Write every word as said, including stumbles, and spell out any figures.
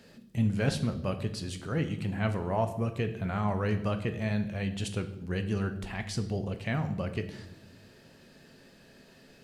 investment buckets is great. You can have a Roth bucket, an I R A bucket, and a just a regular taxable account bucket.